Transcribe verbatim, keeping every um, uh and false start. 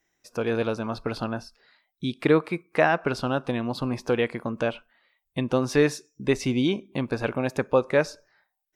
historias de las demás personas. Y creo que cada persona tenemos una historia que contar. Entonces decidí empezar con este podcast